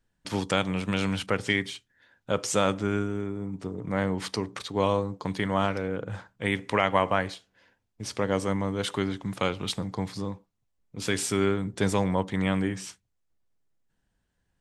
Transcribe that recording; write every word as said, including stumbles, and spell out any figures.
de voltar nos mesmos partidos, apesar de, de, não é, o futuro de Portugal continuar a, a ir por água abaixo. Isso por acaso é uma das coisas que me faz bastante confusão. Não sei se tens alguma opinião disso.